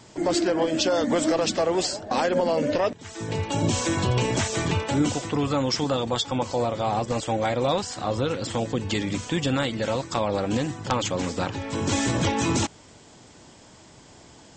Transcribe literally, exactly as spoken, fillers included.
Маселелер боюнча көз караштарыбыз айырмаланып турат. Бүгүнкү уктуруубуздан ушул дагы башка макалаларга аздан соң кайрылабыз. Азыр соңку жергиликтүү жана эл аралык кабарлар менен таанышып алыңыздар.